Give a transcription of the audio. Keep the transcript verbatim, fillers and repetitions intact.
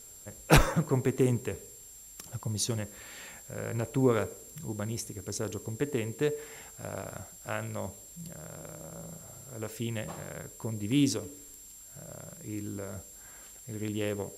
competente, la Commissione eh, Natura, Urbanistica e Paesaggio competente, eh, hanno eh, alla fine eh, condiviso eh, il, il rilievo